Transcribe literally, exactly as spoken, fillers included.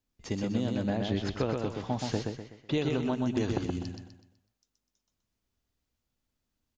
était nommé en hommage à l'explorateur français Pierre Le Moyne d'Iberville.